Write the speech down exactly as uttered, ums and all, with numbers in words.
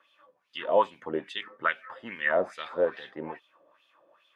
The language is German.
Die Außenpolitik bleibt primär Sache der Demokratien.